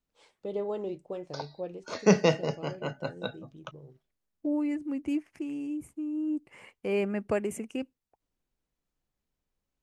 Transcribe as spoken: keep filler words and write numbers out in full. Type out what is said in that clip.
Pero bueno, y cuéntame, ¿cuál es tu canción favorita de David Bowie? Uy, es muy difícil. Eh, me parece que